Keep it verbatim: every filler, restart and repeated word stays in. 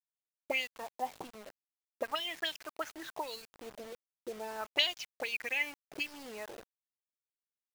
Это Афина. Давай, завтра после школы приду. И мы опять поиграем в примеры.